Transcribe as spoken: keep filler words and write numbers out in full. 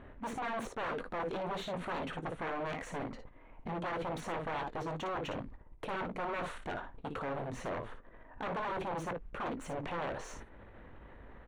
This man spoke both English and French with a foreign accent, and gave himself out as a Georgian. Count Galofta, he called himself. I believe he was a prince in Paris.